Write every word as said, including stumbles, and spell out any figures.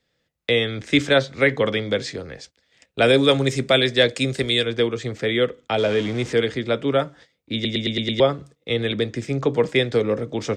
en cifras récord de inversiones. La deuda municipal es ya quince millones de euros inferior a la del inicio de legislatura y lleva en el veinticinco por ciento de los recursos